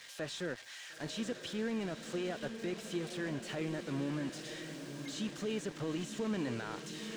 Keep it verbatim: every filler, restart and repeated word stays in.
Fisher, and she's appearing in a play at the big theatre in town at the moment. She plays a policewoman in that.